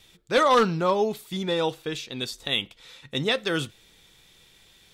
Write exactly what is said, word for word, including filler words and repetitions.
There are no female fish in this tank, and yet there's